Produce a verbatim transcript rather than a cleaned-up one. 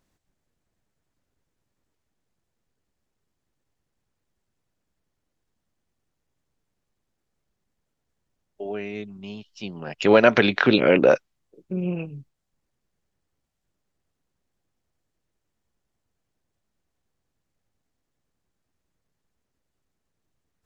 Buenísima, qué buena película, ¿verdad? Mm.